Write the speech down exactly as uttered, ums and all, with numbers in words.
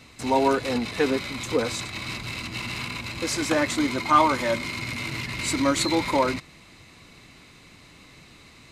lower and pivot and twist. This is actually the power head, submersible cord.